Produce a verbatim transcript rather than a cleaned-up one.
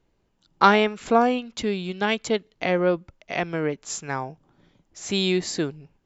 I am flying to United Arab Emirates now see you soon